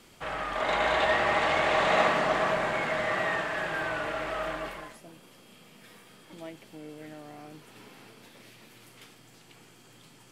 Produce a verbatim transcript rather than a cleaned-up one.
Like moving around.